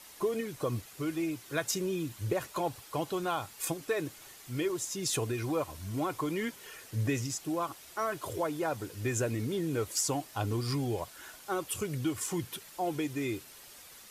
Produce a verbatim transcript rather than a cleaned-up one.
connus comme Pelé, Platini, Bergkamp, Cantona, Fontaine, mais aussi sur des joueurs moins connus, des histoires incroyables des années mille neuf cents à nos jours. Un truc de foot en B D